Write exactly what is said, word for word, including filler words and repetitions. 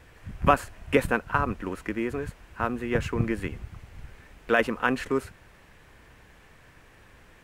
Was gestern Abend los gewesen ist, haben Sie ja schon gesehen. Gleich im Anschluss